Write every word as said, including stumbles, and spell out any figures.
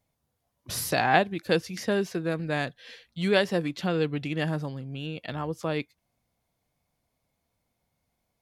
sad because he says to them that you guys have each other, but Dina has only me. And I was like,